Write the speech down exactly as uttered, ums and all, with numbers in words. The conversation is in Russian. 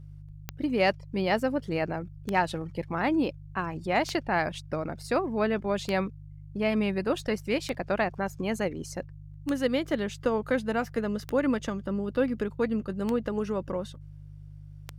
Привет, меня зовут Лена. Я живу в Германии, а я считаю, что на все воля Божья. Я имею в виду, что есть вещи, которые от нас не зависят. Мы заметили, что каждый раз, когда мы спорим о чем-то, мы в итоге приходим к одному и тому же вопросу.